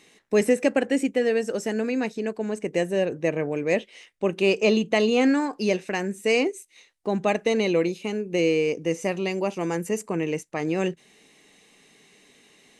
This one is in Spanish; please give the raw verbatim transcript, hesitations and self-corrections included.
Pues es que aparte sí te debes, o sea, no me imagino cómo es que te has de, de revolver, porque el italiano y el francés comparten el origen de, de ser lenguas romances con el español.